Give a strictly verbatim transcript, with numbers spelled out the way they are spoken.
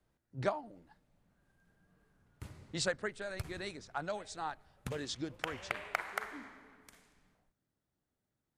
Gone. You say, preacher, that ain't good Eagles. I know it's not, but it's good preaching.